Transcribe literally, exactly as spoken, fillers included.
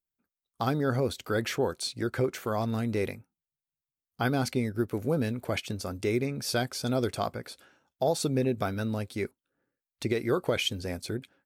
I'm your host, Greg Schwartz, your coach for online dating. I'm asking a group of women questions on dating, sex, and other topics, all submitted by men like you. To get your questions answered,